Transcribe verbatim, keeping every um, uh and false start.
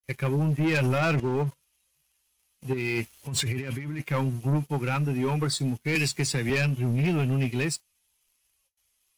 Acabó un día largo de consejería bíblica, un grupo grande de hombres y mujeres que se habían reunido en una iglesia.